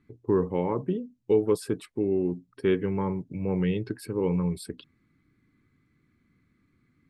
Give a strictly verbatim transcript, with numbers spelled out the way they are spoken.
por hobby? Ou você, tipo, teve uma um momento que você falou: "Não, isso aqui"